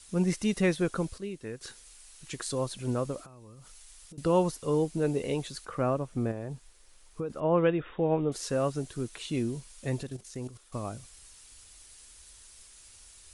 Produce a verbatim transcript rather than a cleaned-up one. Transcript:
When these details were completed, which exhausted another hour, the door was opened and the anxious crowd of men, who had already formed themselves into a queue, entered in single file.